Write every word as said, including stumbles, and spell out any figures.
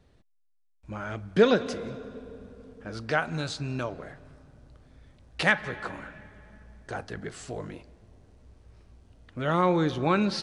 My ability has gotten us nowhere. Capricorn got there before me. They're always one